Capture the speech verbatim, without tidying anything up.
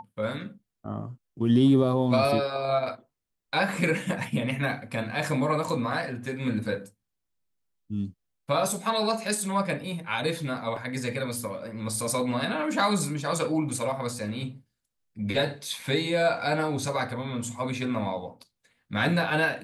فاهم. اه، واللي يجي بقى هو نصيب. فا اخر يعني احنا كان اخر مره ناخد معاه الترم اللي فات. مم. فسبحان الله تحس ان هو كان ايه عارفنا او حاجه زي كده، بس مستصادنا يعني. انا مش عاوز مش عاوز اقول بصراحه، بس يعني ايه، جت فيا انا وسبعه كمان من صحابي شلنا مع بعض. مع ان انا